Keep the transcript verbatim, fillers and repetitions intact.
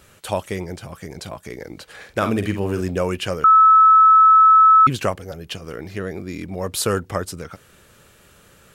talking and talking and talking, and not many people really know each other. Eavesdropping on each other and hearing the more absurd parts of their